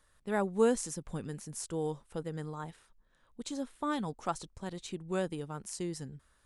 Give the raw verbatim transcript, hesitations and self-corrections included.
There are worse disappointments in store for them in life, which is a final crusted platitude worthy of Aunt Susan.